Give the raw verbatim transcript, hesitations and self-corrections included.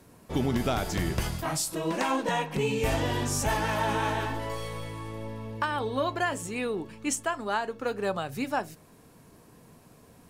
Comunidade. Pastoral da Criança. Alô Brasil! Está no ar o programa Viva a Vida.